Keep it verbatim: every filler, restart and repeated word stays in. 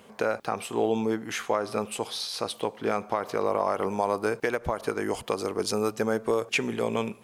təmsil olunmayıb, üç faizdən çox səs toplayan partiyalara ayrılmalıdır. Belə partiya da yoxdur Azərbaycanda. Demək bu iki milyonun